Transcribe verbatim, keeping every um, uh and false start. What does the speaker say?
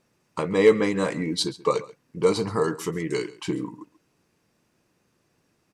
I may or may not use it, but it doesn't hurt for me to, to